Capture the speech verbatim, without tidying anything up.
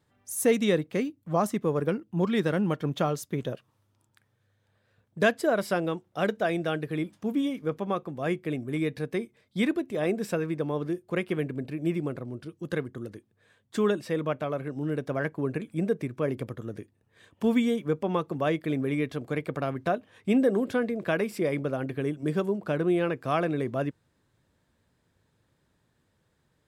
செய்தி அறிக்கை வாசிப்பவர்கள் முரளிதரன் மற்றும் சார்ல்ஸ் பீட்டர். டச்சு அரசாங்கம் அடுத்த ஐந்தாண்டுகளில் புவியை வெப்பமாக்கும் வாயுக்களின் வெளியேற்றத்தை இருபத்தி ஐந்து சதவீதமாவது குறைக்க வேண்டும் என்று நீதிமன்றம் ஒன்று உத்தரவிட்டுள்ளது. சூழல் செயல்பாட்டாளர்கள் முன்னெடுத்த வழக்கு ஒன்றில் இந்த தீர்ப்பு அளிக்கப்பட்டுள்ளது. புவியை வெப்பமாக்கும் வாயுக்களின் வெளியேற்றம் குறைக்கப்படாவிட்டால் இந்த நூற்றாண்டின் கடைசி ஐம்பது ஆண்டுகளில் மிகவும் கடுமையான காலநிலை பாதிப்பு